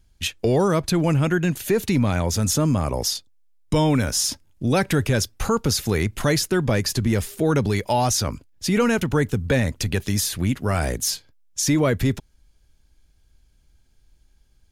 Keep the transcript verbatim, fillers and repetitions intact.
or up to one hundred fifty miles on some models. Bonus, Lectric has purposefully priced their bikes to be affordably awesome, so you don't have to break the bank to get these sweet rides. See why people